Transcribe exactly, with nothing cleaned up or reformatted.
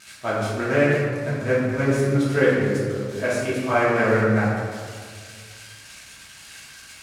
Punch the leg and then place in the straight as if I were a mat.